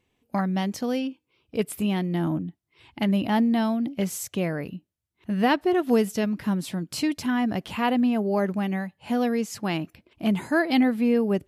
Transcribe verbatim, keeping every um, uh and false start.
or mentally, it's the unknown. And the unknown is scary. That bit of wisdom comes from two-time Academy Award winner Hilary Swank in her interview with